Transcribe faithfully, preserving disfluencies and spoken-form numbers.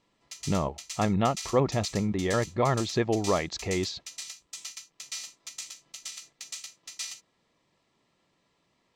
No, I'm not protesting the Eric Garner civil rights case.